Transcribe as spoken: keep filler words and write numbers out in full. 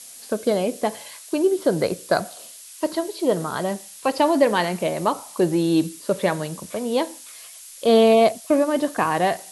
sto pianeta. Quindi mi son detta: "Facciamoci del male, facciamo del male anche a Emma, così soffriamo in compagnia e proviamo a giocare."